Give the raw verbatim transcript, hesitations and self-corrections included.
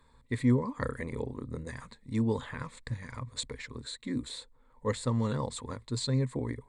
If you are any older than that, you will have to have a special excuse, or someone else will have to sing it for you.